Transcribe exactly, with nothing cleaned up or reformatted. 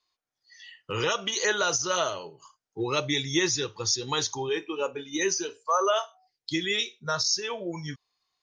Rabi Elazar, ou Rabi Eliezer, para ser mais correto, Rabi Eliezer fala que ele nasceu